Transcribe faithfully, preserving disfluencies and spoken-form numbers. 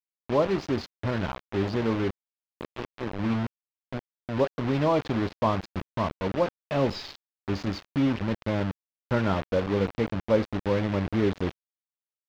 what is this turnout? Is it a re- we what we know it's a response to Trump, but what else is this huge midterm turnout that will have taken place before anyone hears this